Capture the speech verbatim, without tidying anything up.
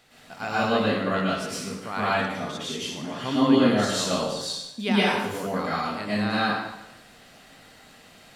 I love that you brought up this is the pride conversation. We're humbling ourselves yeah. before God, and that